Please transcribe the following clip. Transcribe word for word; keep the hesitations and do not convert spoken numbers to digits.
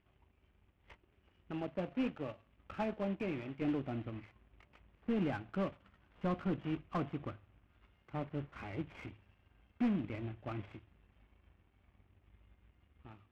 那么在这个开关电源电路当中，这两个肖特基二极管它是采取并联的关系啊，